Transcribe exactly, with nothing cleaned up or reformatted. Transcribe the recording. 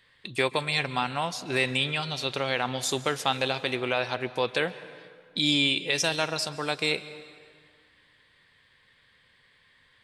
Yo con mis hermanos de niños, nosotros éramos súper fan de las películas de Harry Potter y esa es la razón por la que